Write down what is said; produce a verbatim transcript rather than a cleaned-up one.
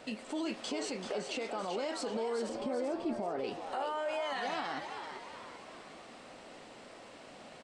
You fully kiss a, a chick on the lips at Laura's karaoke party. Oh, yeah. Yeah.